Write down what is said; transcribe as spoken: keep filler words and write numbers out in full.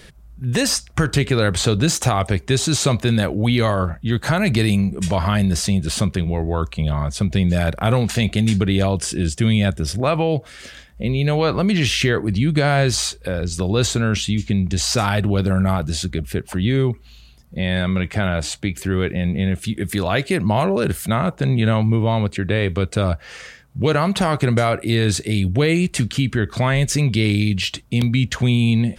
This particular episode, this topic, this is something that we are, you're kind of getting behind the scenes of something we're working on, something that I don't think anybody else is doing at this level. And you know what? Let me just share it with you guys as the listeners so you can decide whether or not this is a good fit for you. And I'm going to kind of speak through it. And, and if you if you like it, model it. If not, then, you know, move on with your day. But uh, what I'm talking about is a way to keep your clients engaged in between